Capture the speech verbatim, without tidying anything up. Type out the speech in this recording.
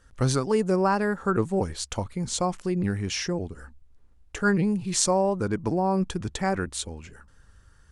Presently the latter heard a voice talking softly near his shoulder. Turning, he saw that it belonged to the tattered soldier.